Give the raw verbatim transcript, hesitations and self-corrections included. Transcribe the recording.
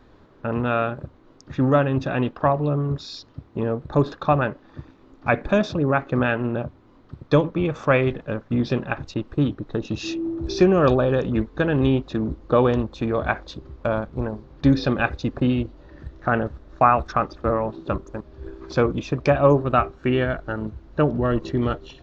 And uh, if you run into any problems, you know, post a comment. I personally recommend that don't be afraid of using F T P, because you sh sooner or later you're going to need to go into your F T P, uh, you know, do some F T P kind of file transfer or something. So you should get over that fear and don't worry too much.